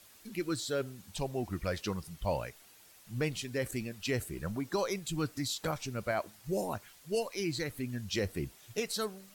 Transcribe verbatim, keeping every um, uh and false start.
I think it was um, Tom Walker, who plays Jonathan Pye, mentioned effing and jeffing, and we got into a discussion about why. What is effing and jeffing? It's a